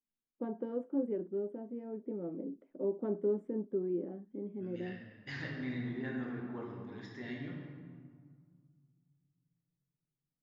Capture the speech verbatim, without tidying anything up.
¿Cuántos conciertos has ido últimamente? ¿O cuántos en tu vida en general? Mira, mira, en mi vida no recuerdo, pero este año